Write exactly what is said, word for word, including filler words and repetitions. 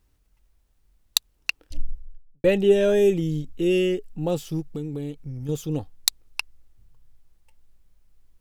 Bende eli e masu pengben nyosuno.